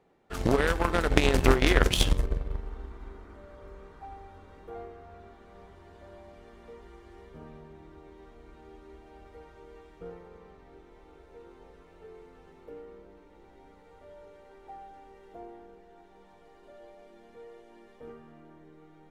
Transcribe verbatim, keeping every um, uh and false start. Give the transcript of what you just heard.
where we're going to be in three years.